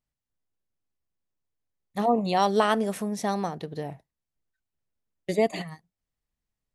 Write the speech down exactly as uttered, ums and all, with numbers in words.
然后你要拉那个风箱嘛，对不对？直接弹。